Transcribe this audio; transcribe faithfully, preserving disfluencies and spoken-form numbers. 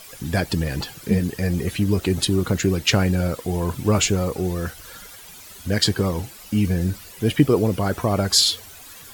that demand. And, and if you look into a country like China or Russia or Mexico, even, there's people that want to buy products